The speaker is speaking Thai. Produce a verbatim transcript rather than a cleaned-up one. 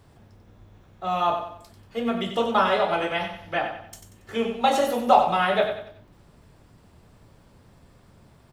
เอ่อให้มันมีต้นไม้ออกมาเลยไหมแบบคือไม่ใช่ซุ้มดอกไม้แบบ